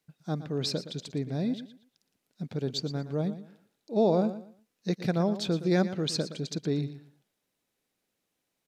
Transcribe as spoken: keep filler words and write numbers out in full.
A M P A receptor to be made and put into the membrane, or it can alter the A M P A receptors to be